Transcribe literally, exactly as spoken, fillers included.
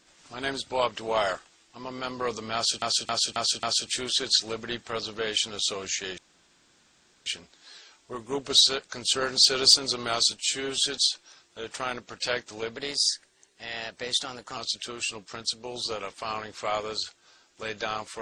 My name is Bob Dwyer. I'm a member of the Massachusetts Liberty Preservation Association. We're a group of concerned citizens of Massachusetts that are trying to protect the liberties and based on the constitutional principles that our founding fathers laid down for